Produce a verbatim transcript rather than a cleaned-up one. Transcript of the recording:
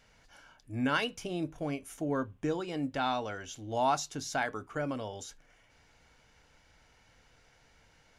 nineteen point four billion dollars lost to cyber criminals.